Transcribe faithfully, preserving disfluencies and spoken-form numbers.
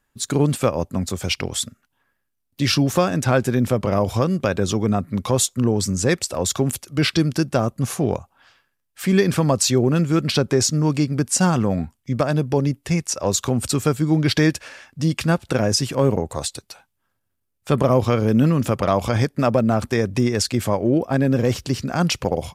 Grundverordnung zu verstoßen. Die Schufa enthalte den Verbrauchern bei der sogenannten kostenlosen Selbstauskunft bestimmte Daten vor. Viele Informationen würden stattdessen nur gegen Bezahlung über eine Bonitätsauskunft zur Verfügung gestellt, die knapp dreißig Euro kostet. Verbraucherinnen und Verbraucher hätten aber nach der D S G V O einen rechtlichen Anspruch